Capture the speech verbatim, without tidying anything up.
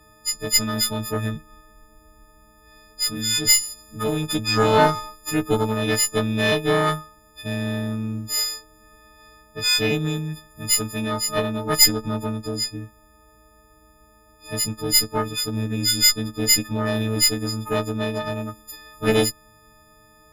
That's a nice one for him. So he's just going to draw triple the one, I guess the Mega, and the Shaman, and something else. I don't know. Let's see what Malvern does here. Hasn't placed the part, so maybe he's just going to play Sycamore anyway, so he doesn't grab the Mega. I don't know. Wait,